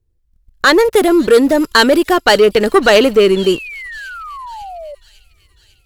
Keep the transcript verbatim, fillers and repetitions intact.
అనంతరం బృందం అమెరికా పర్యటనకు బయలుదేరింది.